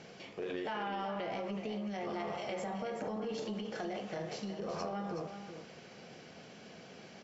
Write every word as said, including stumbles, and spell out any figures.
down the everything, like, like example go H D B collect the key, also want to